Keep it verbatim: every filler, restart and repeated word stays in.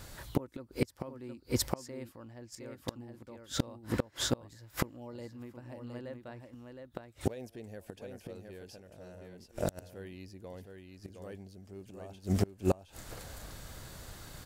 But look, it's probably it's probably safer and healthier for and healthier up, so move it up. So I just have foot more lead in my back, in my lead back, in my lead back. Wayne's been here for ten or twelve years. ten or twelve um, years. Uh, it's very easy going. Very easy. His riding's improved a lot. Riding's improved a lot.